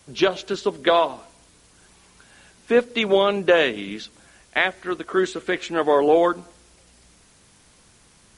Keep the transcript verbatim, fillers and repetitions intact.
justice of God. fifty-one days after the crucifixion of our Lord,